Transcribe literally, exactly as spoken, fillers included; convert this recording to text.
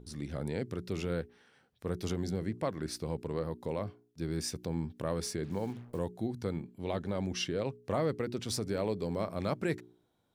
zlyhanie, pretože, pretože my sme vypadli z toho prvého kola v deväťdesiatom práve siedmom roku. Ten vlak nám ušiel práve preto, čo sa dialo doma a napriek